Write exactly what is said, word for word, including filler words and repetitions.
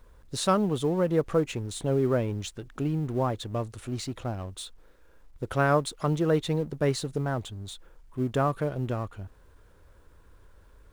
The sun was already approaching the snowy range that gleamed white above the fleecy clouds. The clouds, undulating at the base of the mountains, grew darker and darker.